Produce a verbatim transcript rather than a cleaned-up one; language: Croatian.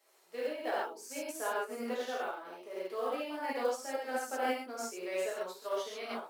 Vidi da u svim saveznim državama i teritorijima nedostaje transparentnosti vezano uz trošenje